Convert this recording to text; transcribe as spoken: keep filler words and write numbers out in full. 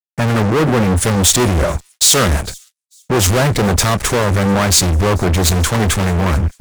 and an award-winning film studio, Surrant, was ranked in the top twelve N Y C brokerages in twenty twenty-one.